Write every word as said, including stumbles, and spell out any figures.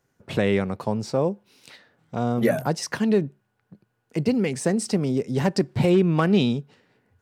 play on a console. Um, yeah. I just kind of, it didn't make sense to me. You had to pay money